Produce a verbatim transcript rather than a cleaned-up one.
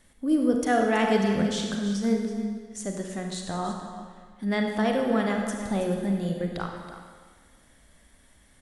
"We will tell Raggedy when she comes in," said the French doll, and then Fido went out to play with a neighbor dog.